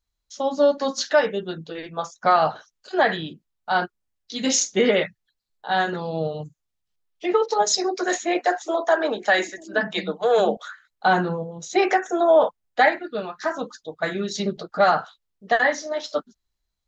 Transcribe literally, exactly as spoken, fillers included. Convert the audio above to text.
想像と近い部分といいますか、かなり、あ、好きでして、あの、仕事は仕事で生活のために大切だけども、あの、生活の大部分は家族とか友人とか、大事な人